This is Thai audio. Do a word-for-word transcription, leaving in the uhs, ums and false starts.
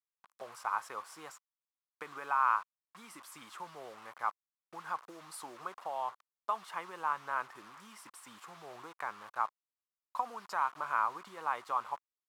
องศาเซลเซียสเป็นเวลายี่สิบสี่ชั่วโมงนะครับอุณหภูมิสูงไม่พอต้องใช้เวลานานถึงยี่สิบสี่ชั่วโมงด้วยกันนะครับข้อมูลจากมหาวิทยาลัยจอห์นฮอป